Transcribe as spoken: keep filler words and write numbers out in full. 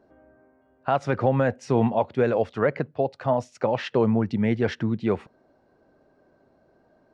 Herzlich willkommen zum aktuellen Off the Record Podcast. Gast hier im Multimedia-Studio.